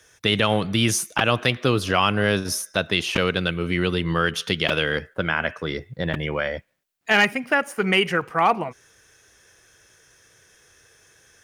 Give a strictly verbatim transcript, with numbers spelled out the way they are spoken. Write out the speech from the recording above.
they don't these I don't think those genres that they showed in the movie really merge together thematically in any way. And I think that's the major problem.